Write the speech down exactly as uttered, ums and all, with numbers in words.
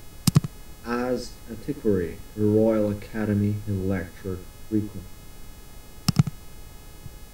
As antiquary at the Royal Academy he lectured frequently.